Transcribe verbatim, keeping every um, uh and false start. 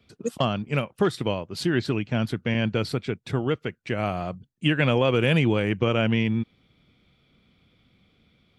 fun. You know, first of all, the Serious Silly Concert Band does such a terrific job. You're going to love it anyway, but I mean,